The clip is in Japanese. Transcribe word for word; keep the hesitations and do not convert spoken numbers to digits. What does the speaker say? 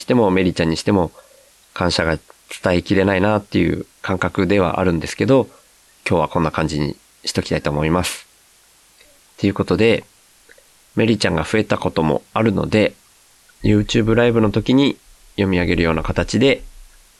してもメリちゃんにしても感謝が伝えきれないなっていう感覚ではあるんですけど、今日はこんな感じにしときたいと思います。ということで、メリちゃんが増えたこともあるので、YouTube ライブの時に読み上げるような形で